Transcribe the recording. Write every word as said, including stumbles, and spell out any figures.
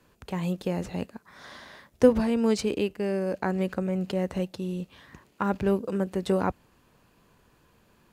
क्या ही किया जाएगा। तो भाई मुझे एक आदमी कमेंट किया था कि आप लोग मतलब जो आप